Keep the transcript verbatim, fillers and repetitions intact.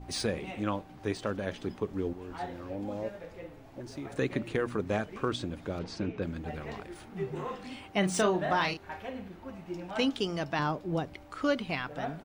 say, you know, they start to actually put real words in their own mouth and see if they could care for that person if God sent them into their life. Mm-hmm. And so by thinking about what could happen